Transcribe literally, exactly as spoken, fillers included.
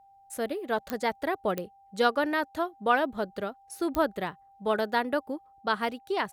ମାସରେ ରଥଯାତ୍ରା ପଡ଼େ, ଜଗନ୍ନାଥ, ବଳଭଦ୍ର, ସୁଭଦ୍ରା ବଡ଼ଦାଣ୍ଡକୁ ବାହାରିକି